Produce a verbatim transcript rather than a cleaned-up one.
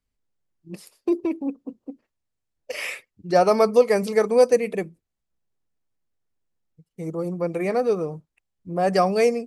ज्यादा मत बोल, कैंसिल कर दूंगा तेरी ट्रिप। हीरोइन बन रही है ना जो तो मैं जाऊंगा ही नहीं।